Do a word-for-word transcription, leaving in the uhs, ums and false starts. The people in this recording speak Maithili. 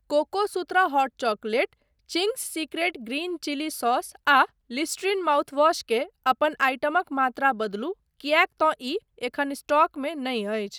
Cocosutra hot chocolate, Ching's secret green chilli sauce आ लिस्ट्रीन माउथवॉश के अपन आइटमक मात्रा बदलू किएक तँ ई एखन स्टॉकमे नहि अछि।